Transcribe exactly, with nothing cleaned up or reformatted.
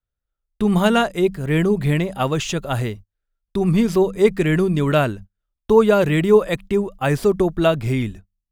तुम्हाला एक रेणू घेणे आवश्यक आहे, तुम्ही जो एक रेणू निवडाल तो या रेडिओॲक्टिव्ह आयसोटोपला घेईल.